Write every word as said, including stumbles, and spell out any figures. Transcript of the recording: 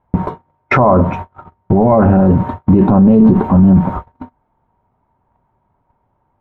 Charge: warhead detonated on impact.